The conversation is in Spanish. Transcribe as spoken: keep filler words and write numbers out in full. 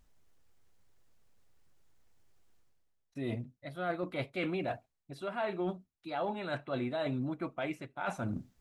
Sí, eso es algo que es que, mira, eso es algo que aún en la actualidad en muchos países pasan.